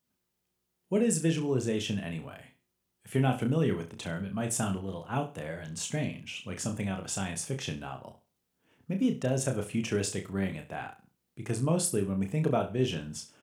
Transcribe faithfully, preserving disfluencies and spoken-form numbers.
What is visualization anyway? If you're not familiar with the term, it might sound a little out there and strange, like something out of a science fiction novel. Maybe it does have a futuristic ring at that, because mostly when we think about visions,